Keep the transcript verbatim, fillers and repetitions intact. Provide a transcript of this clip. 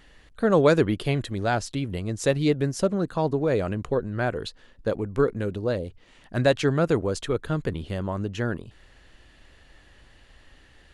Colonel Weatherby came to me last evening and said he had been suddenly called away on important matters that would brook no delay, and that your mother was to accompany him on the journey.